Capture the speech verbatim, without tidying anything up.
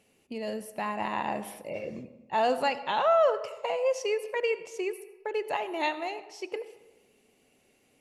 You know, this badass, and I was like, "Oh, okay, she's pretty she's pretty dynamic, she can"